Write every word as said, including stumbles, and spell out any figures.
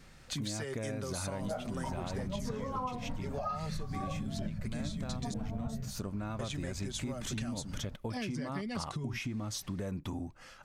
nějaké zahraniční zájmy o češtinu. Když vznikne ta možnost srovnávat jazyky přímo před očima a ušima studentů.